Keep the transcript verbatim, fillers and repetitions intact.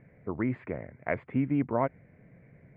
The rescan as T V brought